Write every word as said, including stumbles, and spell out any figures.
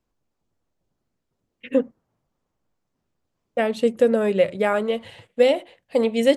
Gerçekten öyle. Yani ve hani vize